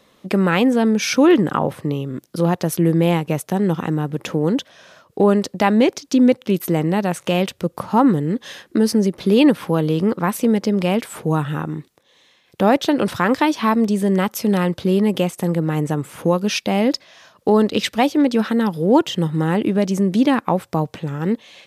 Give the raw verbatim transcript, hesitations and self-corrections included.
gemeinsame Schulden aufnehmen. So hat das Le Maire gestern noch einmal betont. Und damit die Mitgliedsländer das Geld bekommen, müssen sie Pläne vorlegen, was sie mit dem Geld vorhaben. Deutschland und Frankreich haben diese nationalen Pläne gestern gemeinsam vorgestellt. Und ich spreche mit Johanna Roth nochmal über diesen Wiederaufbauplan,